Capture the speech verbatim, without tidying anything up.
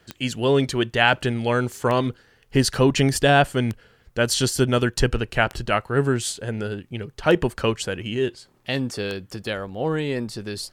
He's willing to adapt and learn from his coaching staff, and that's just another tip of the cap to Doc Rivers and the, you know, type of coach that he is. And to, to Daryl Morey and to this